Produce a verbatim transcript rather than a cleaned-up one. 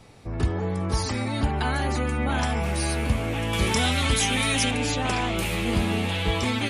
Seeing eyes of mine, the trees inside of me.